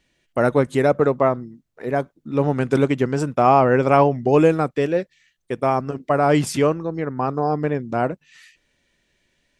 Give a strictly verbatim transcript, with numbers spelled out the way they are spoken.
para cualquiera, pero para mí era los momentos en los que yo me sentaba a ver Dragon Ball en la tele, que estaba dando en Paravisión con mi hermano a merendar.